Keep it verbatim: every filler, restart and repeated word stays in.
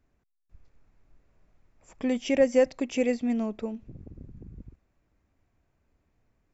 включи розетку через минуту